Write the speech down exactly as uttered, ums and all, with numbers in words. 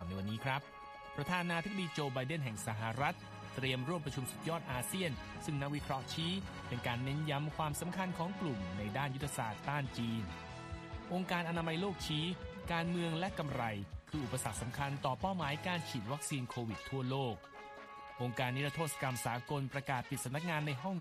ในวันนี้ครับประธานาธิบดีโจไบเดนแห่งสหรัฐเตรียมร่วมประชุมสุดยอดอาเซียนซึ่งนักวิเคราะห์ชี้เป็นการเน้นย้ำความสำคัญของกลุ่มในด้านยุทธศาสตร์ต้านจีนองค์การอนามัยโลกชี้การเมืองและกำไรคืออุปสรรคสำคัญต่อเป้าหมายการฉีดวัคซีนโควิดทั่วโลกองค์การนิรโทษกรรมสากลประกาศปิดสำนักงานในฮ่อง